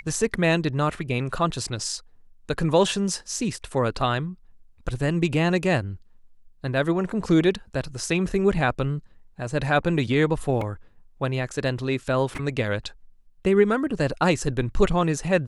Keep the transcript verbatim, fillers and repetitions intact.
The sick man did not regain consciousness. The convulsions ceased for a time, but then began again, and everyone concluded that the same thing would happen as had happened a year before, when he accidentally fell from the garret. They remembered that ice had been put on his head